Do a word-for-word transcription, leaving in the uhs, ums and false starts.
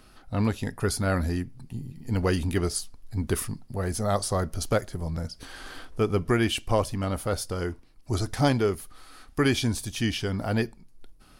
I'm looking at Chris and Aaron here. In a way, you can give us, in different ways, an outside perspective on this, that the British Party Manifesto was a kind of British institution, and it